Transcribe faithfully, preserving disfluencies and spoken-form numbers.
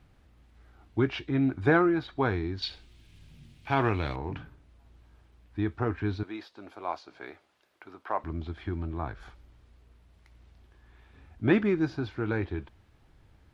which in various ways paralleled the approaches of Eastern philosophy to the problems of human life. Maybe this is related